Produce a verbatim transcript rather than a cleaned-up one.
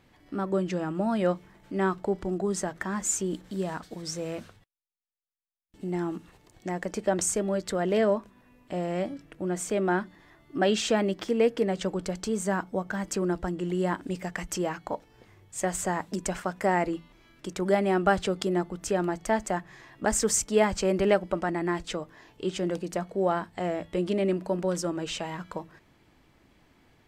magonjwa ya moyo na kupunguza kasi ya uzee. Na, na katika msemo wetu wa leo eh, unasema maisha ni kile kinachokutatiza wakati unapangilia mikakati yako. Sasa jitafakari, kitu gani ambacho kinakutia matata, basi usikiache, endelea kupambana nacho. Hicho ndio kitakuwa eh, pengine ni mkombozi wa maisha yako.